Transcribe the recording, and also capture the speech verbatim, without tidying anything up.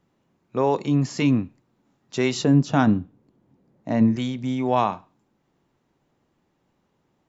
Low Ing Sing, Jason Chan, and Lee Bee Wah.